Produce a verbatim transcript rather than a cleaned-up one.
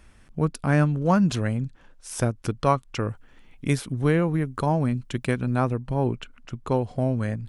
"What I am wondering," said the doctor, "is where we're going to get another boat to go home in."